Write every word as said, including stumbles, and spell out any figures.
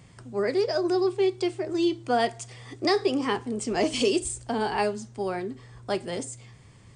worded a little bit differently, but nothing happened to my face. Uh, I was born like this.